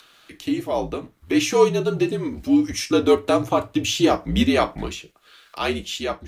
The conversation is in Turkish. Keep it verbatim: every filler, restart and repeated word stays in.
Keyif aldım. beşi oynadım dedim bu üç ile dörtten farklı bir şey yap. biri yapmış. Aynı kişi yapmış